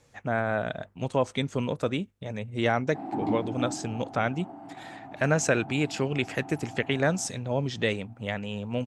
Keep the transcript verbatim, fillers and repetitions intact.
احنا متوافقين في النقطة دي، يعني هي عندك وبرضه نفس النقطة عندي. انا سلبية شغلي في حتة الفريلانس ان هو مش دايم، يعني